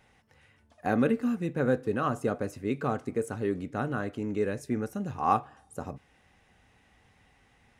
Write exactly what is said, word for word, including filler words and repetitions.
ඇමරිකාවේ පැවැත්වෙන ආසියා පැසිෆික් ආර්ථික සහයෝගිතා නායකින්ගේ රැස්වීම සඳහා සහ